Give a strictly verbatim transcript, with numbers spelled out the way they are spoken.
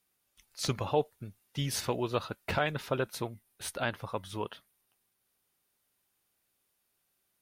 Zu behaupten, dies verursache keine Verletzungen, ist einfach absurd.